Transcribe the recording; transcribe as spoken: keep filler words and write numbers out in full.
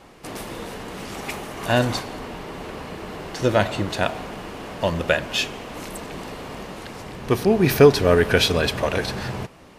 and to the vacuum tap on the bench. Before we filter our recrystallized product,